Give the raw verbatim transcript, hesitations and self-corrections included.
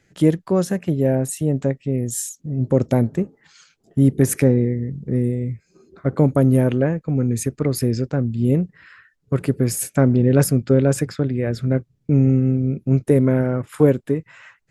Cualquier cosa que ella sienta que es importante y pues que eh, acompañarla como en ese proceso también, porque pues también el asunto de la sexualidad es una, un, un tema fuerte